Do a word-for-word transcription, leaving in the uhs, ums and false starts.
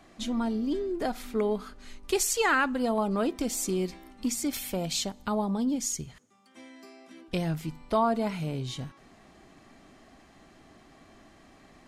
de uma linda flor que se abre ao anoitecer e se fecha ao amanhecer. É a Vitória Régia.